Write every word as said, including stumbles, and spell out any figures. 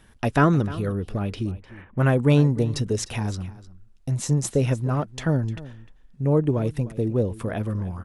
"I found them here," replied he, "when I reined into this chasm, and since they have not turned, nor do I think they will for evermore."